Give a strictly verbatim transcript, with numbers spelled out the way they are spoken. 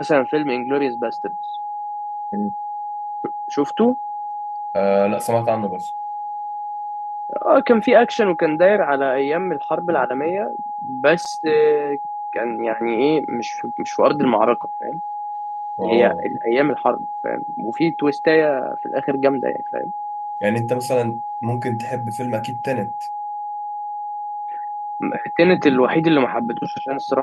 مثلا فيلم انجلوريوس باستردز، مم. شفته؟ آه لا، سمعت عنه بس. اه كان في اكشن وكان داير على ايام الحرب العالميه، بس آه، كان يعني ايه، مش في مش في ارض المعركه، فاهم؟ هي اه. ايام الحرب، فاهم؟ وفي تويستايه في الاخر جامده يعني، فاهم؟ يعني انت مثلا ممكن تحب فيلم اكيد تنت. تنت الوحيد اللي ما حبيتهوش عشان الصراحه